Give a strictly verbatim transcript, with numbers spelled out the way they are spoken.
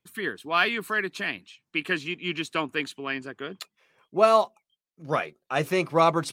fears? Why are you afraid of change? Because you, you just don't think Spillane's that good? Well, right. I think Robert